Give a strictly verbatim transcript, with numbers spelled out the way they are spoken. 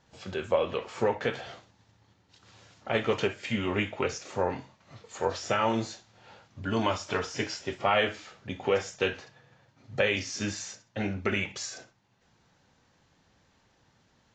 of the Waldorf Rocket. I got a few requests from for sounds. Bluemaster sixty-five requested basses and bleeps.